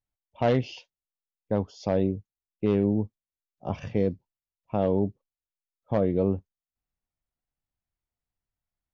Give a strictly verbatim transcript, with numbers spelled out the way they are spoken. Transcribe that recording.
Paill, gawsai, giw, achub, pawb, coel.